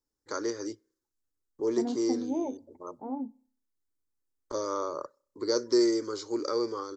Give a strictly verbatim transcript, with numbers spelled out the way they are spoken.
عليها دي. بقول انا لك ايه ال- مستنياك. اه. آه بجد مشغول قوي مع